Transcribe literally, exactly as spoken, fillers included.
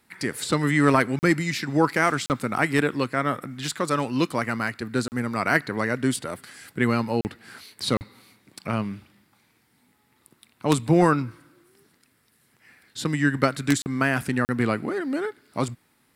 active. Some of you are like, well, maybe you should work out or something. I get it. Look, I don't, just because I don't look like I'm active doesn't mean I'm not active. Like, I do stuff. But anyway, I'm old. So um, I was born, some of you are about to do some math, and you're going to be like, wait a minute. I was